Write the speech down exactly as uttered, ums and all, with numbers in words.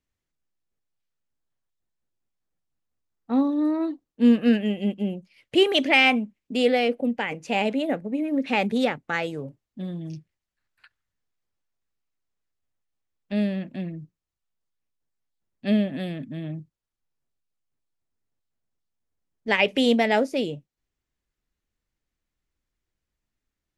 อ๋ออืมอืมอืมอืมอืมพี่มีแพลนดีเลยคุณป่านแชร์ให้พี่หน่อยเพราะพี่ไม่มีแพลนพี่อยากไปอยู่อืมอืมอืมอืมอืมอืมหลายปีมาแล้วสิ